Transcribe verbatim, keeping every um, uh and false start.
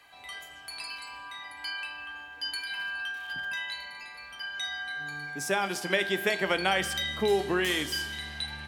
The sound is to make you think of a nice, cool breeze.